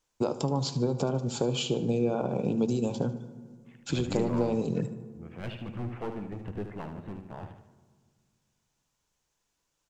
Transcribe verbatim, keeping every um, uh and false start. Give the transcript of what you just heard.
لا طبعا اسكندريه انت عارف ما فيهاش ان هي المدينه، فاهم؟ مفيش الكلام ده مدينة اه. يعني. ما فيهاش مكان فاضي ان انت تطلع مثلا تعرف.